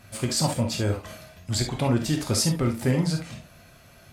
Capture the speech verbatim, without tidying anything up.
Afrique sans frontières. Nous écoutons le titre Simple Things